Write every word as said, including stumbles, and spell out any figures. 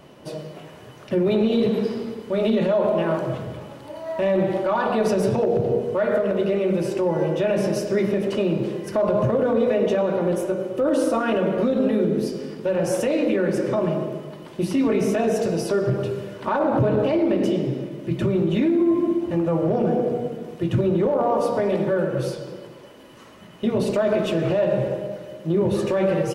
And we need, we need help now. And God gives us hope right from the beginning of the story. In Genesis three fifteen, it's called the Proto-Evangelicum. It's the first sign of good news that a Savior is coming. You see what he says to the serpent. I will put enmity between you and the woman, between your offspring and hers. He will strike at your head, and you will strike at his